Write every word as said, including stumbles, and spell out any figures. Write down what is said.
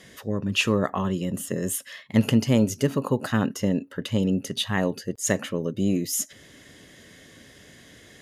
for mature audiences and contains difficult content pertaining to childhood sexual abuse.